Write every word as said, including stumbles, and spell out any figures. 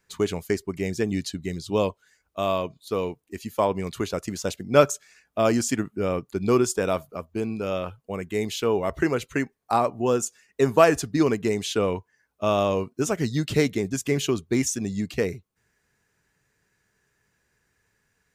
Twitch, on Facebook Games, and YouTube Games as well. Uh, so if you follow me on twitch.tv slash McNux, uh, you'll see the, uh, the notice that I've I've been uh, on a game show. I pretty much pre I was invited to be on a game show. Uh, it's like a U K game. This game show is based in the U K.